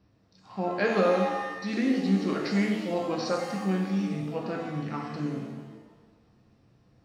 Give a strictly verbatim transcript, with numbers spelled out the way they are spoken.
However, delays due to a train fault were subsequently reported in the afternoon.